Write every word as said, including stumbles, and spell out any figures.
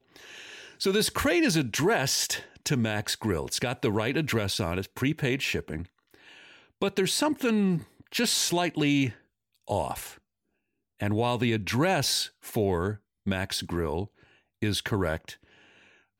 So this crate is addressed to Max Grill. It's got the right address on it, prepaid shipping. But there's something just slightly off. And while the address for Max Grill is correct,